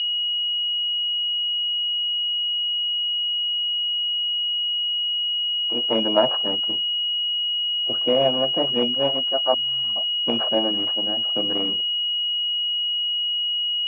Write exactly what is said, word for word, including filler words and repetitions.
Entendo bastante. Porque muitas vezes a gente acaba pensando nisso, né? Sobre